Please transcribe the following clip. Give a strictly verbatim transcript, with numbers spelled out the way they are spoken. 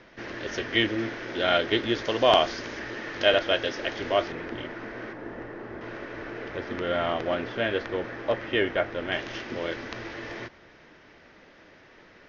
It's a good, uh, good use for the boss. Yeah, that's right. There's actually boss in the game. Let's see where uh, one friend. Let's go up here. We got the match for it.